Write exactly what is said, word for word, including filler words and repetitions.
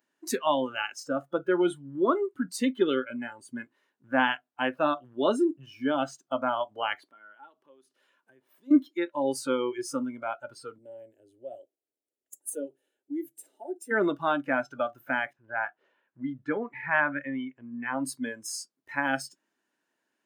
to all of that stuff, but there was one particular announcement that I thought wasn't just about Blackspire Outpost. I think it also is something about episode nine as well. So we've talked here on the podcast about the fact that we don't have any announcements past